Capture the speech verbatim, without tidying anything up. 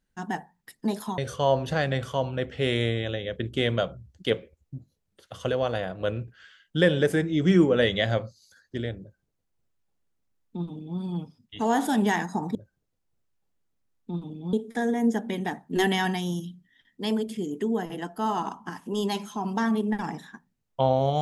แบบในคอมในคอมใช่ในคอมในเพย์อะไรอย่างเงี้ยเป็นเกมแบบเก็บเขาเรียกว่าอะไรอ่ะเหมือนเล่น Resident Evil อะไรอย่างเงี้ยครับที่เล่นอืมเพราะว่าส่วนใหญ่ของที่อืมที่เตอร์เล่นจะเป็นแบบแนวแนวในในมือถือด้วยแล้วก็อาจมีในคอมบ้างนิดหน่อยค่ะอ๋อ